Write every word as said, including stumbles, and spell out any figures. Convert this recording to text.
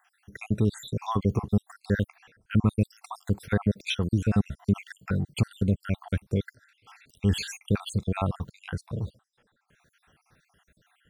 kedves hallgatóknak mondják, emelkedtek fejlet és a vizen, mindketten csapsodat megvettek, és keresnek a vállalatot kezdeni.